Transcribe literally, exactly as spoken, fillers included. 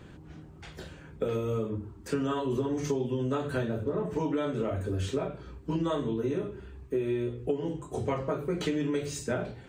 e, tırnağın uzamış olduğundan kaynaklanan problemdir arkadaşlar. Bundan dolayı e, onu kopartmak ve kemirmek ister.